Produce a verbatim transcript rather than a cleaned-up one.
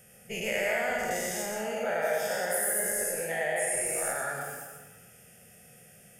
The air is